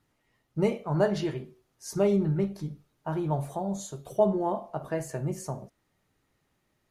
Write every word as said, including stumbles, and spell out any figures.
Né en Algérie, Smaïn Mekki arrive en France trois mois après sa naissance.